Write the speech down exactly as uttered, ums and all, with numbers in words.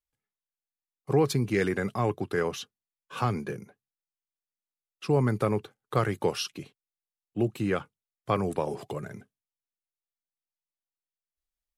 Ruotsinkielinen alkuteos Handen. Suomentanut Kari Koski. Lukija Panu Vauhkonen.